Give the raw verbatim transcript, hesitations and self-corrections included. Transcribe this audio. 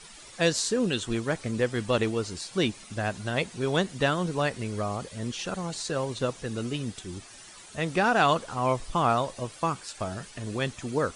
As soon as we reckoned everybody was asleep that night, we went down to Lightning Rod and shut ourselves up in the lean-to, and got out our pile of foxfire and went to work.